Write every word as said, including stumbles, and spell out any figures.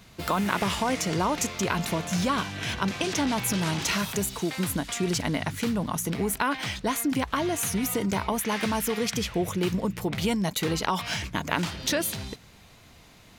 begonnen, aber heute lautet die Antwort ja. Am Internationalen Tag des Kuchens, natürlich eine Erfindung aus den U S A, lassen wir alles Süße in der Auslage mal so richtig hochleben und probieren natürlich auch. Na dann, tschüss!